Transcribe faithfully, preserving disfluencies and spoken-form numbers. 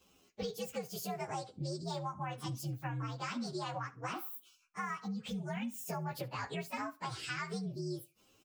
But it just goes to show that, like, maybe I want more attention from my guy, maybe I want less. Uh, and you can learn so much about yourself by having these